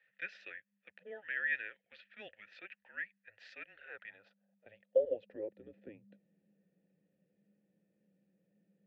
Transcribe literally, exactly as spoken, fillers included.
This sight, the poor marionette was filled with such great and sudden happiness that he almost dropped in a faint.